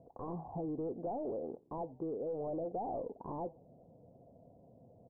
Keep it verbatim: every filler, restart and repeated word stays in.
I hated going. I didn't want to go. I